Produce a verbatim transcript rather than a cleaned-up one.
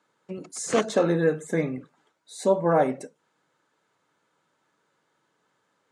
Such a little thing, so bright.